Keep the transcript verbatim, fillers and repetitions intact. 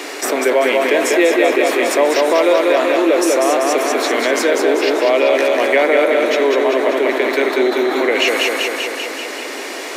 Este undeva o intenție de a desfința o școală, de a nu lăsa să funcționeze o școală maghiară, liceu romano-catolic în Târgu Mureș.